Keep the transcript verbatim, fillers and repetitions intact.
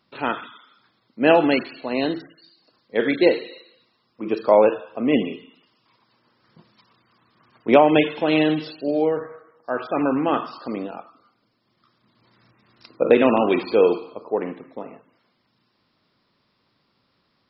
time. Mel makes plans every day. We just call it a menu. We all make plans for our summer months coming up. But they don't always go according to plan.